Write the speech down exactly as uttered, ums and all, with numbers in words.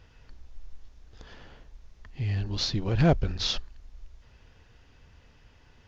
And we'll see what happens.